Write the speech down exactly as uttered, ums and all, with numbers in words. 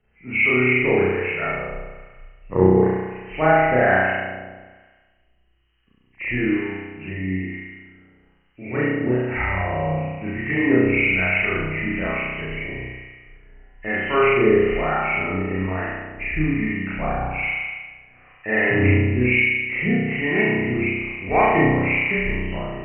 This first story is about, oh boy, flashback to the late, late, uh, the beginning of the semester in two thousand sixteen. And first day of class, I'm in my two D class. And this kid came in, he was walking or skipping by